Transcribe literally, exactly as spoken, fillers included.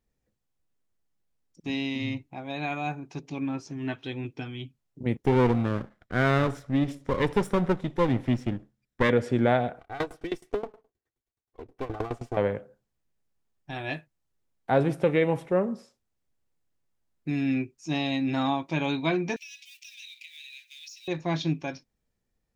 Sí, a ver, ahora es tu turno, hacerme una pregunta a mí. Mi turno. ¿Has visto? Esto está un poquito difícil, pero si la has visto, te la vas a saber. A ver. ¿Has visto Game of Thrones? Mm, sí, no, pero igual intenta si le puedo ayuntar.